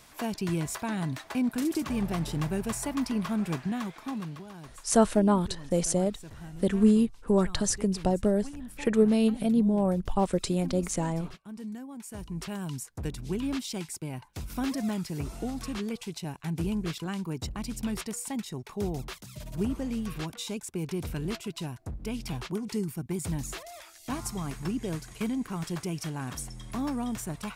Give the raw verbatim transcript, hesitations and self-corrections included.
thirty-year span included the invention of over seventeen hundred now common words. Suffer not, they said, that we, who are Tuscans by birth, should remain any more in poverty and exile. Under no uncertain terms that William Shakespeare fundamentally altered literature and the English language at its most essential core. We believe what Shakespeare did for literature, data will do for business. That's why we built Kin and Carter Data Labs, our answer to